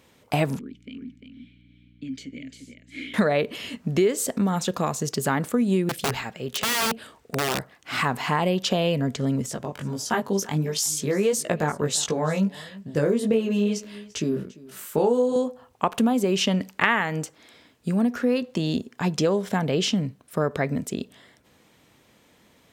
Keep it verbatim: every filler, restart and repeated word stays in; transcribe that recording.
everything into this, right? This masterclass is designed for you if you have H A or have had H A and are dealing with suboptimal cycles, and you're serious about restoring those babies to full optimization, and you want to create the ideal foundation for a pregnancy.